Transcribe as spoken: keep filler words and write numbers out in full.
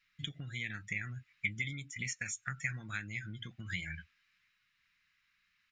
mitochondriale interne, elle délimite l'espace intermembranaire mitochondrial.